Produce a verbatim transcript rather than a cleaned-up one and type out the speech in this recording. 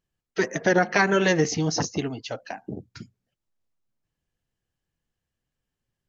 Pe- pero acá no le decimos estilo Michoacán.